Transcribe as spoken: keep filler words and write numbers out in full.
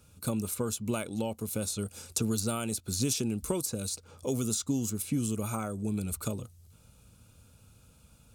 become the first black law professor to resign his position in protest over the school's refusal to hire women of color.